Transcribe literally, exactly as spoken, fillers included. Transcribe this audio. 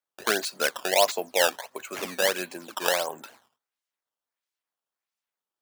appearance of that colossal bulk which was embedded in the ground.